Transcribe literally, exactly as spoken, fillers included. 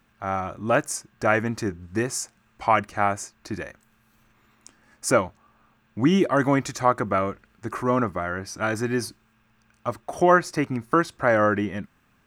uh, let's dive into this podcast today. So we are going to talk about the coronavirus, as it is, of course, taking first priority in